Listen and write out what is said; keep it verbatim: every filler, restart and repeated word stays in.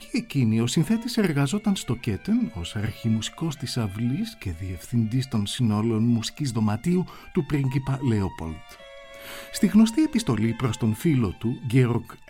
Και εκείνη ο συνθέτης εργαζόταν στο Κέτεν ως αρχιμουσικός της αυλής και διευθυντής των συνόλων μουσικής δωματίου του πρίγκιπα Λέοπολτ. Στη γνωστή επιστολή προς τον φίλο του, Γκέροκ